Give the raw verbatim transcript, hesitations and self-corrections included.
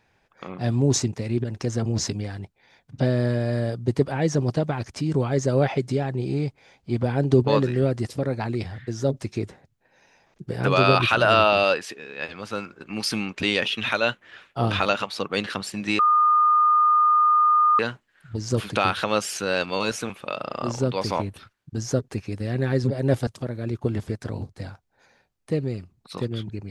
اه. موسم تقريبا، كذا موسم يعني. فبتبقى عايزة متابعة كتير، وعايزة واحد يعني ايه، يبقى عنده بال انه فاضي. يقعد يتفرج عليها بالظبط كده، يبقى عنده بال تبقى يتفرج عليها. حلقة س- يعني مثلا موسم تلاقيه عشرين حلقة، اه والحلقة خمسة وأربعين خمسين دقيقة، وفي بالظبط بتاع كده. خمس آه، مواسم، فموضوع بالظبط صعب. كده. بالظبط كده، يعني عايز بقى نفسي اتفرج عليه كل فترة وبتاع. تمام. بالظبط. تمام جميل.